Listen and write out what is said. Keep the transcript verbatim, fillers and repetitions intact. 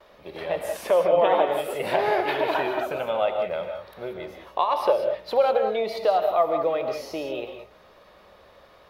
video. That's so nice. Yeah, you just do cinema like, you know, movies. Awesome. So what other new stuff are we going to see